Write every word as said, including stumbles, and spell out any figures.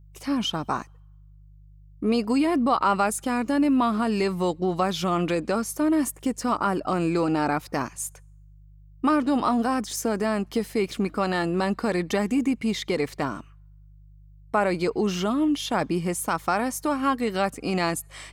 تر شود. میگوید با عوض کردن محل وقوع و ژانر داستان است که تا الان لو نرفته است. مردم آنقدر ساده‌اند که فکر می‌کنند من کار جدیدی پیش گرفتم. برای او ژانر شبیه سفر است و حقیقت این است